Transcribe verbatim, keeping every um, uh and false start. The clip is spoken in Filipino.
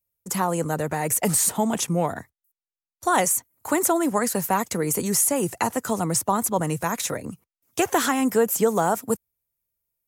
Italian leather bags, and so much more. Plus, Quince only works with factories that use safe, ethical, and responsible manufacturing. Get the high-end goods you'll love with